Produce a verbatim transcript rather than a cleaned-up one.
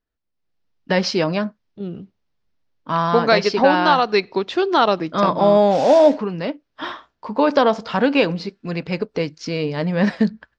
날씨 영향? 음. 아, 뭔가 이게 더운 날씨가, 나라도 있고 추운 나라도 어, 있잖아. 어, 어, 그렇네. 그거에 따라서 다르게 음식물이 배급될지, 아니면,